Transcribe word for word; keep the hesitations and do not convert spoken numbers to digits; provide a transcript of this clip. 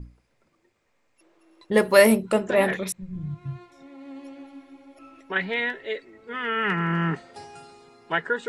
Lo puedes encontrar en restaurantes. My hand, it, mm, my cursor